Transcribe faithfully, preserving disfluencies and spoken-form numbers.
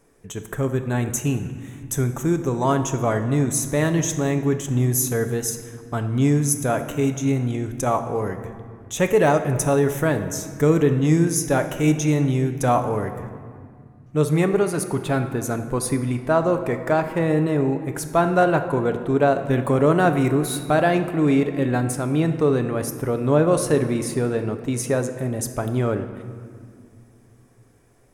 of COVID nineteen to include the launch of our new Spanish-language news service on news dot k g n u dot org. Check it out and tell your friends. Go to news dot k g n u dot org. Los miembros escuchantes han posibilitado que K G N U expanda la cobertura del coronavirus para incluir el lanzamiento de nuestro nuevo servicio de noticias en español,